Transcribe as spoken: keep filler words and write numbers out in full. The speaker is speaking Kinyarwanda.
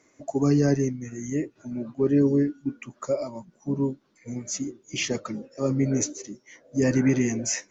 kuba yaremereye umugore we gutuka abakuru munsi y'ishyaka ry'abaminisitiri byari birenze.